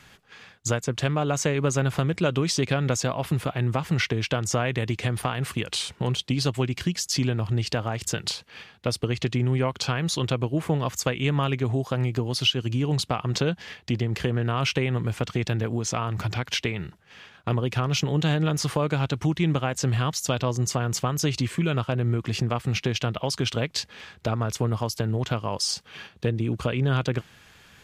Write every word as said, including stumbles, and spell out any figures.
Seit September lasse er über seine Vermittler durchsickern, dass er offen für einen Waffenstillstand sei, der die Kämpfer einfriert. Und dies, obwohl die Kriegsziele noch nicht erreicht sind. Das berichtet die New York Times unter Berufung auf zwei ehemalige hochrangige russische Regierungsbeamte, die dem Kreml nahestehen und mit Vertretern der U S A in Kontakt stehen. Amerikanischen Unterhändlern zufolge hatte Putin bereits im Herbst zweitausendzweiundzwanzig die Fühler nach einem möglichen Waffenstillstand ausgestreckt, damals wohl noch aus der Not heraus. Denn die Ukraine hatte